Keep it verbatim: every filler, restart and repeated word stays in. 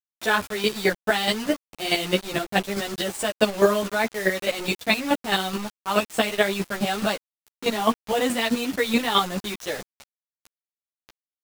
Joffrey, your friend and, you know, countryman, just set the world record, and you train with him. How excited are you for him? But, you know, what does that mean for you now in the future?